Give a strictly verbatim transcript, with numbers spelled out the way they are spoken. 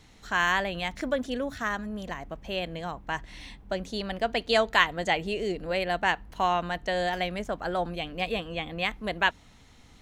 ค้าอะไรเงี้ยคือบางทีลูกค้ามันมีหลายประเภทนึกออกปะบางทีมันก็ไปเกี่ยวกาดมาจากที่อื่นเว้ยแล้วแบบพอมาเจออะไรไม่สบอารมณ์อย่างเนี้ยอย่างอย่างเนี้ยเหมือนแบบ